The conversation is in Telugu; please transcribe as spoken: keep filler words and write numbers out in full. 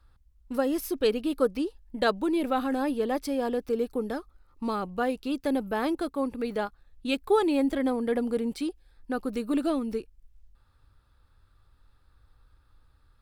వయస్సు పెరిగేకొద్దీ, డబ్బు నిర్వహణ ఎలా చేయాలో తెలీకుండా మా అబ్బాయికి తన బ్యాంకు ఎకౌంటు మీద ఎక్కువ నియంత్రణ ఉండడం గురించి నాకు దిగులుగా ఉంది.